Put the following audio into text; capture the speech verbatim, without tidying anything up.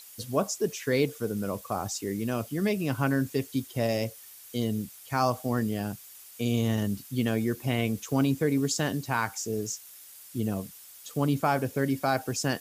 what's the trade for the middle class here? You know, if you're making one hundred fifty K in California and, you know, you're paying twenty, thirty percent in taxes, you know, twenty-five to thirty-five percent